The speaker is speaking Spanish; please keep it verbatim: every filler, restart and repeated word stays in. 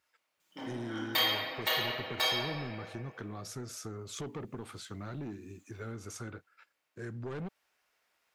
Y pues como te percibo, me imagino que lo haces eh, súper profesional y, y debes de ser eh, bueno